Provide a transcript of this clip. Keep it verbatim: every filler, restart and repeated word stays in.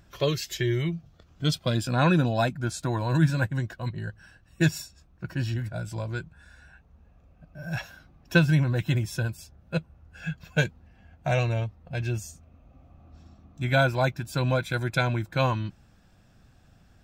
close to this place, and I don't even like this store. The only reason I even come here is because you guys love it. Uh, it doesn't even make any sense. But I don't know. I just, you guys liked it so much every time we've come.